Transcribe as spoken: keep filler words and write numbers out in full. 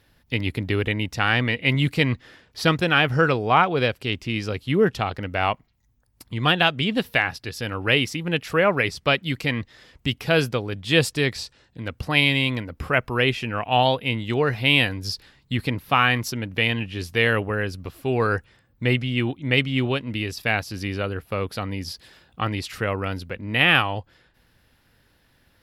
and you can do it anytime. And, and you can, something I've heard a lot with F K Ts, like you were talking about, you might not be the fastest in a race, even a trail race, but you can, because the logistics and the planning and the preparation are all in your hands, you can find some advantages there. Whereas before, maybe you maybe you wouldn't be as fast as these other folks on these on these trail runs. But now,